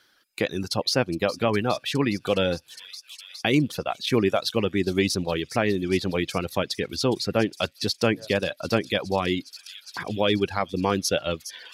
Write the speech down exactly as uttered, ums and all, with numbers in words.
getting in the top seven, go, going up. Surely you've got to aim for that. Surely that's got to be the reason why you're playing and the reason why you're trying to fight to get results. I don't, I just don't get it. I don't get why, why you would have the mindset of,